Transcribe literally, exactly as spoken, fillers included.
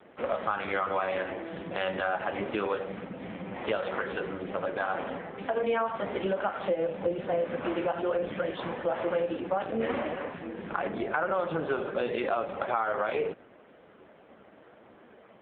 Uh, finding your own way and, and uh, how do you deal with the other criticism and stuff like that. Are there any artists that you look up to when you say that you got your inspiration for like the way that you write the music? I, I don't know in terms of, uh, of how I write.